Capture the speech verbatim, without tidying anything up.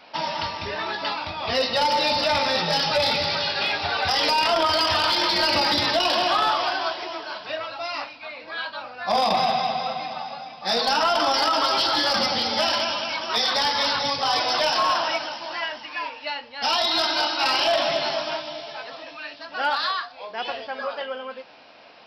Dapat isang butel, walang mabit.